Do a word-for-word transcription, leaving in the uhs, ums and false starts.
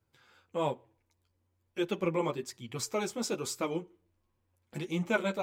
No, je to problematický. Dostali jsme se do stavu, kdy internet a